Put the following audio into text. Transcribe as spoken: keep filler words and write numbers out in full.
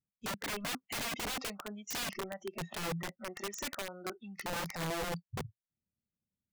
Il primo era impiegato in condizioni climatiche fredde, mentre il secondo in climi caldi.